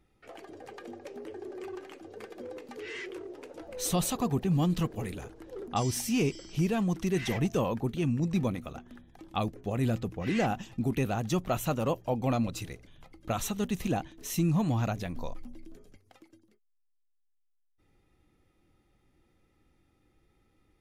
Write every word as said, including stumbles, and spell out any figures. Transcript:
शशक गोटे मंत्र पढ़ला आउ सीए हीरा मोती रे जड़ित गोटे मुदी बनेगला आउ पढ़ला तो पढ़ला गोटे राजप्रासादर अगणा मझिरे। प्रासादटी थिला सिंह महाराजांक।